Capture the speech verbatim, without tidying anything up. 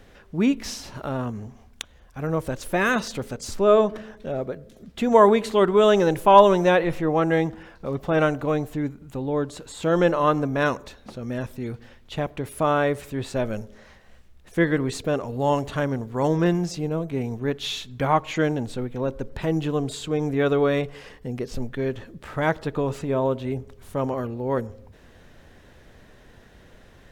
weeks. Um, I don't know if that's fast or if that's slow, uh, but two more weeks, Lord willing, and then following that, if you're wondering, uh, we plan on going through the Lord's Sermon on the Mount, so Matthew chapter five through seven. Figured we spent a long time in Romans, you know, getting rich doctrine, and so we can let the pendulum swing the other way and get some good practical theology from our Lord.